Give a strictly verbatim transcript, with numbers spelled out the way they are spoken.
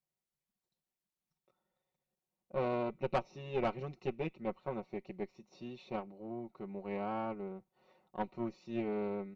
Euh, la partie, la région de Québec, mais après on a fait Québec City, Sherbrooke, Montréal, euh, un peu aussi. euh,